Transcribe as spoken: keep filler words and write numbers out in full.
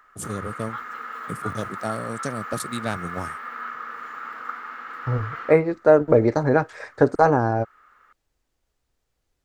phù hợp hay không. Nếu phù hợp thì tao chắc là tao sẽ đi làm ở ngoài. Ừ. Ê, ta, bởi vì tao thấy là thực ra là